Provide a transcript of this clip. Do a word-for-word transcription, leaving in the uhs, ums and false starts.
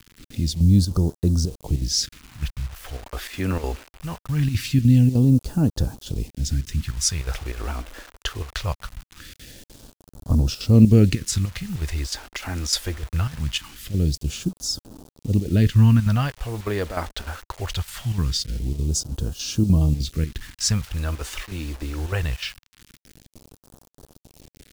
his musical exequies, written for a funeral. Not really funereal in character, actually, as I think you'll see. That'll be around two o'clock. Arnold Schoenberg gets a look in with his Transfigured Night, which follows the Schütz. A little bit later on in the night, probably about a quarter to four or so, we'll listen to Schumann's great Symphony Number Three, the Rhenish.